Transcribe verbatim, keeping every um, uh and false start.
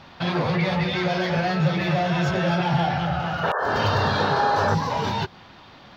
हो गया दिल्ली वाला ट्रेन जल्दी जाओ जिसको जाना है।